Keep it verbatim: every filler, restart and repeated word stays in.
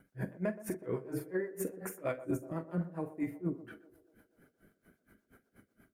Mexico has various excises on unhealthy food.